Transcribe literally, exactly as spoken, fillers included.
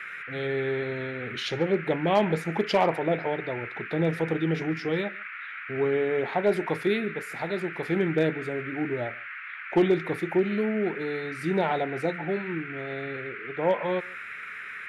آه، الشباب اتجمعوا، بس ما كنتش اعرف والله الحوار دوت. كنت انا الفتره دي مشغول شويه، وحجزوا كافيه، بس حجزوا الكافيه من بابه زي ما بيقولوا يعني. كل الكافيه كله آه، زينه على مزاجهم، آه، اضاءه،